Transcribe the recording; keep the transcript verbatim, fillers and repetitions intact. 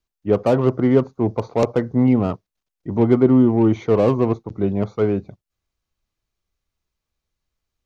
Я также приветствую посла Тагнина и благодарю его еще раз за выступление в Совете.